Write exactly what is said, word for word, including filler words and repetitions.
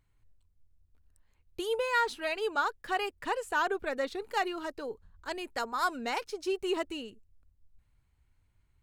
ટીમે આ શ્રેણીમાં ખરેખર સારું પ્રદર્શન કર્યું હતું અને તમામ મેચ જીતી હતી.